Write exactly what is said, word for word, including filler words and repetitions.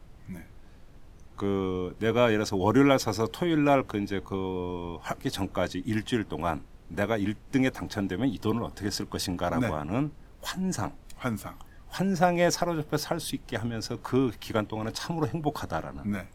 네. 그 내가 예를 들어서 월요일 날 사서 토요일 날 그 이제 그 하기 전까지 일주일 동안 내가 일 등에 당첨되면 이 돈을 어떻게 쓸 것인가라고 네. 하는 환상. 환상. 환상에 사로잡혀 살 수 있게 하면서 그 기간 동안은 참으로 행복하다라는. 네.